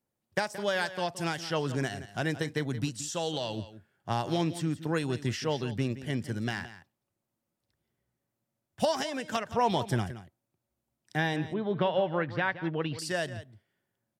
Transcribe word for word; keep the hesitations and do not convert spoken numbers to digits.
That's the way I thought tonight's show was going to end. I didn't think they would beat Solo uh, one, two, three with his shoulders being pinned to the mat. Paul Heyman cut a promo tonight, and we will go over exactly what he said